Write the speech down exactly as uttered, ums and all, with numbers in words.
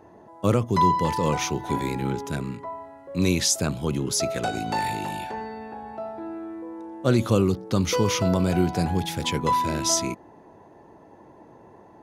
A rakodópart alsó kövén ültem, néztem, hogy úszik el a dinnyehéj. Alig hallottam, sorsomba merülten, hogy fecseg a felszín.